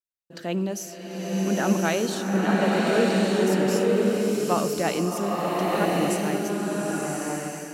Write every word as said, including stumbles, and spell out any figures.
Bedrängnis und am Reich und an der Geduld in Jesus war auf der Insel, die Patmos heißt.